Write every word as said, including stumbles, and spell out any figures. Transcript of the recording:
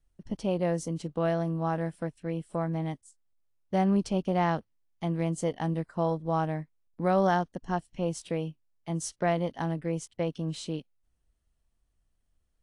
potatoes into boiling water for three to four minutes. Then we take it out and rinse it under cold water. Roll out the puff pastry and spread it on a greased baking sheet.